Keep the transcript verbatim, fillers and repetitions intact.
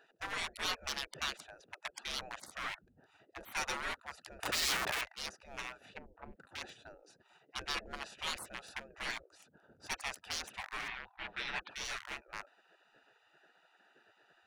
There were a great many patients, but the time was short, and so the work was conducted by asking them a few brief questions and the administration of some drugs, such as castor oil or rheumatoid ointment.